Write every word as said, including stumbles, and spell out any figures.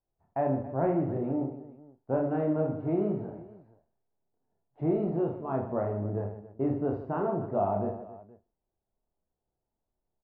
and praising the name of Jesus. Jesus, my friend, is the Son of God